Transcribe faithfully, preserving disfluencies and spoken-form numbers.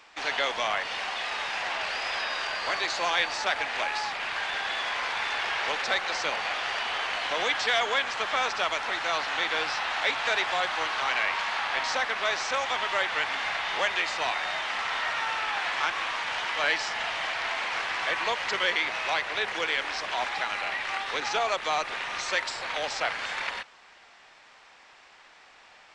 To go by. Wendy Sly in second place. Will take the silver. Powicha wins the first ever three thousand metres, eight thirty-five point nine eight. In second place, silver for Great Britain, Wendy Sly. And place, it looked to me like Lynn Williams of Canada, with Zola Budd sixth or seventh.